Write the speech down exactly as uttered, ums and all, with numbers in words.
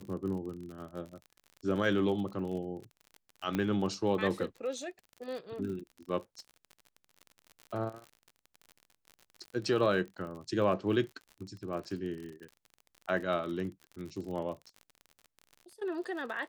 ما بينه وبين آه، زمايله اللي هم كانوا عاملين المشروع ده معاه في وكده. البروجكت. امم بالظبط. آه، انت ايه رايك؟ آه، تيجي ابعتهولك وانت تبعتي لي حاجه لينك نشوفه مع بعض. بص انا ممكن ابعت